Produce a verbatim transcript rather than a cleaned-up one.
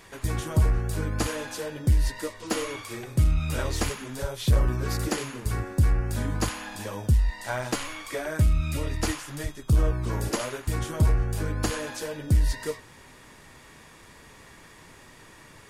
Control, good man, turn the music up a little bit. Bounce with me now, shawty, let's get into it. You know I got what it takes to make the club go out of control. Good man, turn the music up.